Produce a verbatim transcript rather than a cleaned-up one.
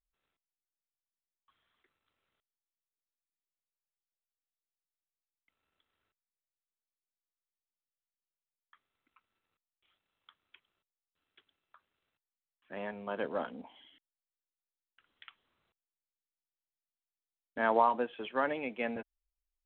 And let it run. Now, while this is running, again, this